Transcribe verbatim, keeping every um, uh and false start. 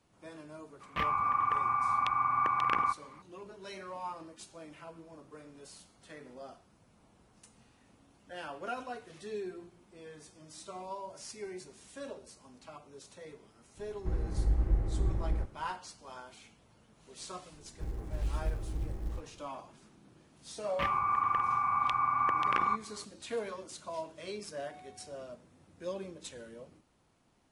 bending over to work on the baits. So a little bit later on, I'm going to explain how we want to bring this table up. Now, what I'd like to do is install a series of fiddles on the top of this table. And a fiddle is sort of like a backsplash or something that's going to prevent items from getting pushed off. So we're going to use this material. It's called A Z E C. It's a building material.